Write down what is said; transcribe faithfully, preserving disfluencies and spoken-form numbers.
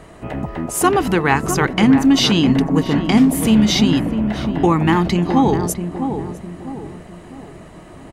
Some of the racks are ends machined with an N C machine, or mounting holes.